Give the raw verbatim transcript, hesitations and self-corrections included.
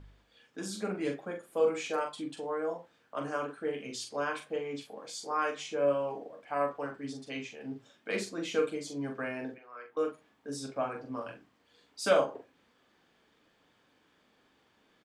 This is going to be a quick Photoshop tutorial on how to create a splash page for a slideshow or a PowerPoint presentation, basically showcasing your brand and being like, look, this is a product of mine. So,